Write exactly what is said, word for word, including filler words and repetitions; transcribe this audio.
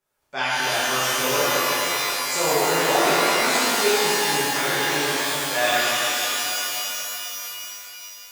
back to that first pillar. So we're going to take the entire thing that